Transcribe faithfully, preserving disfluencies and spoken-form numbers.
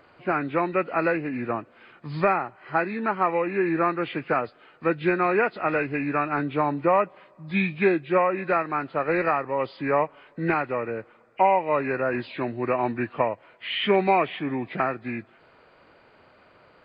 که انجام داد علیه ایران و حریم هوایی ایران را شکست و جنایت علیه ایران انجام داد دیگه جایی در منطقه غرب آسیا نداره. آقای رئیس جمهور آمریکا، شما شروع کردید